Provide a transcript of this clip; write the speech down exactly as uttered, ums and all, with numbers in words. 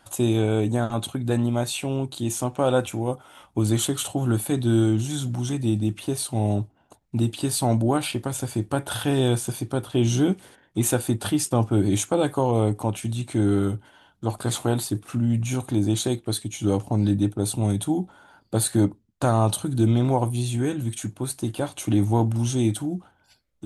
C'est, euh, il y a un truc d'animation qui est sympa là, tu vois. Aux échecs, je trouve le fait de juste bouger des, des pièces en, des pièces en bois, je sais pas, ça fait pas très, ça fait pas très jeu et ça fait triste un peu. Et je suis pas d'accord euh, quand tu dis que leur Clash Royale c'est plus dur que les échecs parce que tu dois apprendre les déplacements et tout. Parce que t'as un truc de mémoire visuelle, vu que tu poses tes cartes, tu les vois bouger et tout.